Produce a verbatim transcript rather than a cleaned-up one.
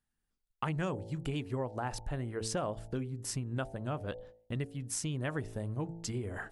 I know you gave your last penny yourself, though you'd seen nothing of it, and if you'd seen everything, oh dear.